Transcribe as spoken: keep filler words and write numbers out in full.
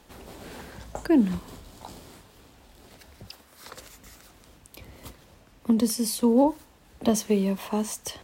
Genau. Und es ist so, dass wir ja fast